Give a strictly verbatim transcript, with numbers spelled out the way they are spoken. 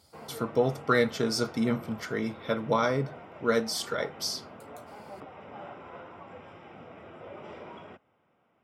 for both branches of the infantry had wide, red stripes.